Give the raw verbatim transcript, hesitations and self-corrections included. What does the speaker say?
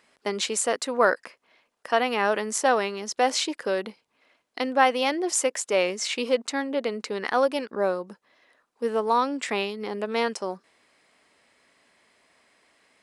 Then she set to work, cutting out and sewing as best she could, and by the end of six days she had turned it into an elegant robe, with a long train and a mantle.